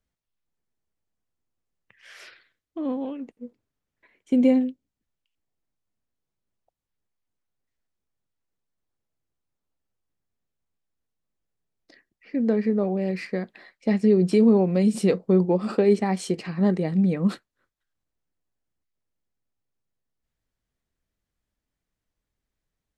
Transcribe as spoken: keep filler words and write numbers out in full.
哦，今天是的，是的，我也是。下次有机会我们一起回国喝一下喜茶的联名。